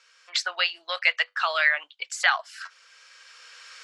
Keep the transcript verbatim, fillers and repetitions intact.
the way you look at the color itself.